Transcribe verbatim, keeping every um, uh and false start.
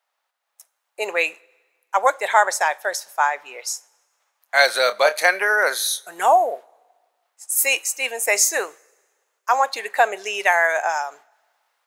Anyway, I worked at Harborside first for five years. As a butt tender? As No. See, Stephen said, Sue, I want you to come and lead our um,